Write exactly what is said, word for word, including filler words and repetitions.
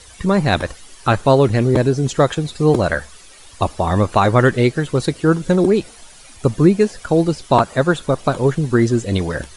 To my habit, I followed Henrietta's instructions to the letter. A farm of five hundred acres was secured within a week. The bleakest, coldest spot ever swept by ocean breezes anywhere,